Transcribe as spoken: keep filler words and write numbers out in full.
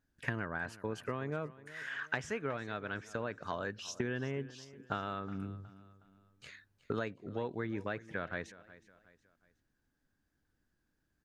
kind of rascals growing up. I say growing up, and I'm still like college student age. Um, like, what were you like throughout high school?